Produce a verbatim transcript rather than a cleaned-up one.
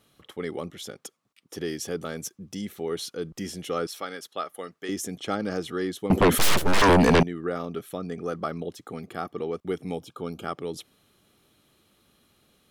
twenty-one percent. Today's headlines: D-Force, a decentralized finance platform based in China, has raised one point five million dollars in a new round of funding led by Multicoin Capital, with, with Multicoin Capital's